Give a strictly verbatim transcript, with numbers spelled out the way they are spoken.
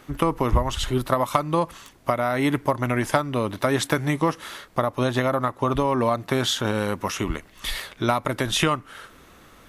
Pues vamos a seguir trabajando para ir pormenorizando detalles técnicos para poder llegar a un acuerdo lo antes eh, posible. La pretensión